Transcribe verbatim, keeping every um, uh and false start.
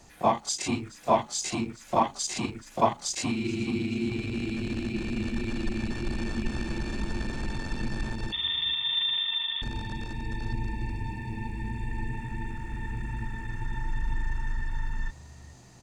Fox teeth, fox teeth, fox teeth, fox teeth.